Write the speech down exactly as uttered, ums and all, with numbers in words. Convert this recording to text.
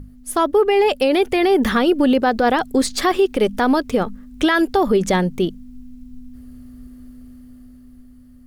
ସବୁବେଳେ ଏଣେତେଣେ ଧାଇଁ ବୁଲିବା ଦ୍ୱାରା ଉତ୍ସାହୀ କ୍ରେତା ମଧ୍ୟ କ୍ଳାନ୍ତ ହୋଇଯାନ୍ତି ।